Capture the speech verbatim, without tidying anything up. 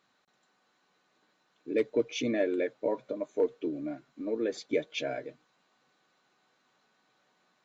Le coccinelle portano fortuna, non le schiacciare.